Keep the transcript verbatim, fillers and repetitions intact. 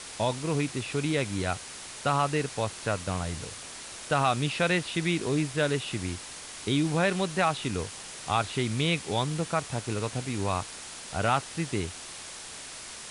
অগ্র হইতে সরিয়া গিয়া তাহাদের পশ্চাৎ দাঁড়াইল। তাহা মিশরের শিবির ও ইসরায়েলের শিবির এই উভয়ের মধ্যে আসিল, আর সেই মেঘ ও অন্ধকার থাকিল, তথাপি উহা রাত্রিতে